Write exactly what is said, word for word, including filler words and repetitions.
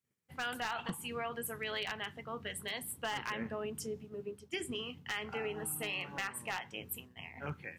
Found out that SeaWorld is a really unethical business, but okay. I'm going to be moving to Disney and doing the same mascot dancing there. Okay.